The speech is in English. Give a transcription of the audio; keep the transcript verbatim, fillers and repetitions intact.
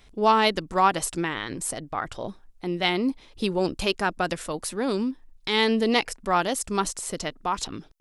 "Why, the broadest man," said Bartle, "and then he won't take up other folks' room, and the next broadest must sit at bottom."